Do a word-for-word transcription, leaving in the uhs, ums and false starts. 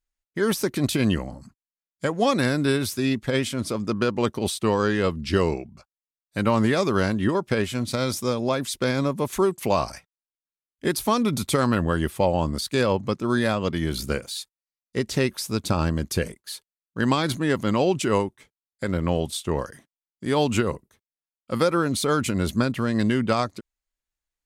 Here's the continuum. At one end is the patience of the biblical story of Job, and on the other end, your patience has the lifespan of a fruit fly. It's fun to determine where you fall on the scale, but the reality is this. It takes the time it takes. Reminds me of an old joke and an old story. The old joke. A veteran surgeon is mentoring a new doctor.